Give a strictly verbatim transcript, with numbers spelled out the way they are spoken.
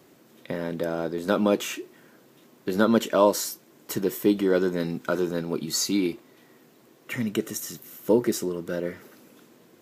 and uh, there's not much there's not much else to the figure other than other than what you see. I'm trying to get this to focus a little better.